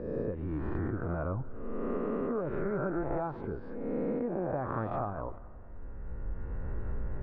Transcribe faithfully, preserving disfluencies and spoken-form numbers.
Said he to Cometto. You have three hundred piastres. Give me back my child.